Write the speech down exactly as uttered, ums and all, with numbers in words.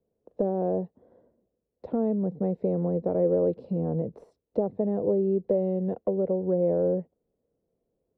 the time with my family that I really can. It's definitely been a little rare